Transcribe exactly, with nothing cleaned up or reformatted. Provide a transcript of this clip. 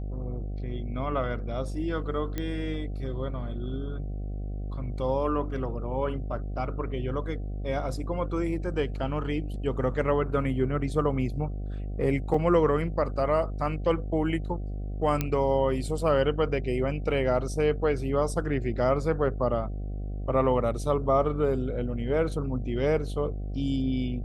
Ok, no, la verdad sí, yo creo que, que bueno, él con todo lo que logró impactar, porque yo lo que, eh, así como tú dijiste de Keanu Reeves, yo creo que Robert Downey junior hizo lo mismo. Él cómo logró impactar a- tanto al público cuando hizo saber pues de que iba a entregarse, pues iba a sacrificarse pues para, para lograr salvar el, el universo, el multiverso y